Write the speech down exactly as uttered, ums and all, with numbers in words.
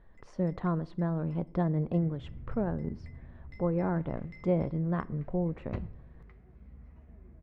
Sir Thomas Malory had done in English prose, Boiardo did in Latin poetry.